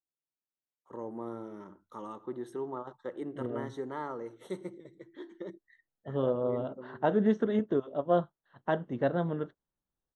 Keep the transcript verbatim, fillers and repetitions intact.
Roma, kalau aku justru malah ke Iya. Internazionale. Aku Oh, aku Internazionale. justru itu apa anti karena menurut